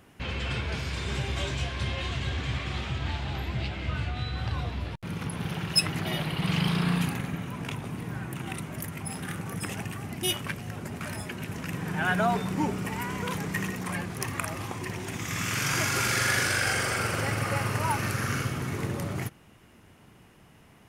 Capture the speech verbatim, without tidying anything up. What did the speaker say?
Là đâu?